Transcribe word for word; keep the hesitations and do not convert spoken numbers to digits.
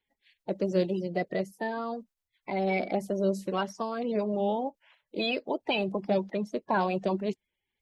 episódios de depressão, é, essas oscilações de humor e o tempo, que é o principal. Então,